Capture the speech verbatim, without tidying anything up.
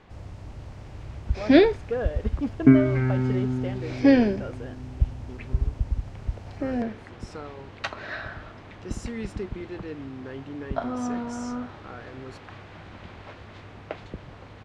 Well, hmm? It's good, even though by today's standards hmm. it doesn't. Mm-hmm. Hmm. So, this series debuted in nineteen ninety-six uh, uh, and was